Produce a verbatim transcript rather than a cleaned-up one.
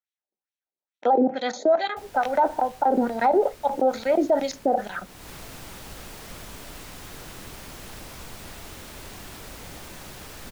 La impressora caurà pel Pare Noel o pels Reis a més tardar.